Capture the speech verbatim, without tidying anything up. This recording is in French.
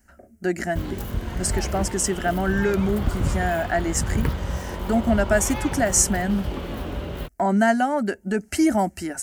de Granby, parce que je pense que c'est vraiment le mot qui vient à l'esprit. Donc, on a passé toute la semaine en allant de, de pire en pire.